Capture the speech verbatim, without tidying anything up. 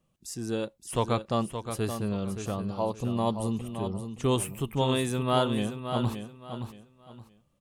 Size sokaktan, sokaktan sesleniyorum şu anda. Halkın nabzını tutuyorum. Çoğusu tutmama izin vermiyor ama, ama